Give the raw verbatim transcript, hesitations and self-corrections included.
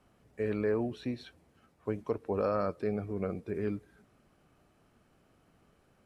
Eleusis fue incorporada a Atenas durante el